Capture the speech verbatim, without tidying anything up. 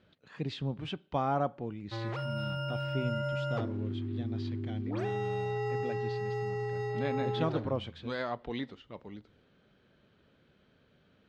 χρησιμοποιούσε πάρα πολύ συχνά τα theme του Star Wars για να σε κάνει να εμπλακείς συναισθηματικά. Ναι, ναι. Δεν ξέρω αν το πρόσεξες. Ε, απολύτως, απολύτως.